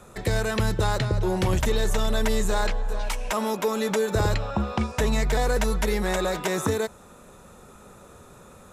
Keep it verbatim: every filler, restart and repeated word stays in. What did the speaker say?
Cara metade, o meu estilo é só na amizade. Amo com liberdade, tem a cara do crime, ela quer ser a...